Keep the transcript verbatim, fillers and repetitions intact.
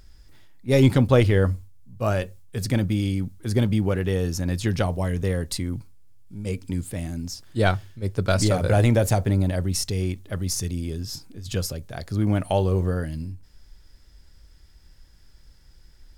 yeah, you can play here, but it's going to be it's going to be what it is, and it's your job while you're there to make new fans. Yeah, make the best yeah, of it. Yeah, but I think that's happening in every state, every city is is just like that, because we went all over and